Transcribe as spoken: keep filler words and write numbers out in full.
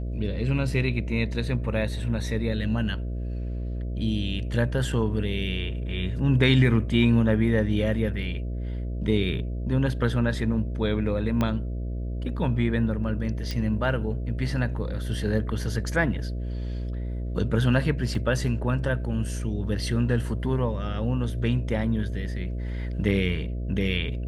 Mira, es una serie que tiene tres temporadas, es una serie alemana y trata sobre eh, un daily routine, una vida diaria de, de, de unas personas en un pueblo alemán que conviven normalmente. Sin embargo, empiezan a, co- a suceder cosas extrañas. El personaje principal se encuentra con su versión del futuro a unos veinte años de, ese, de, de,